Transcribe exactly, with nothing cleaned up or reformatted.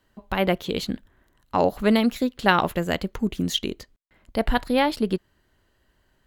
beider Kirchen, auch wenn er im Krieg klar auf der Seite Putins steht. Der Patriarch legitimiert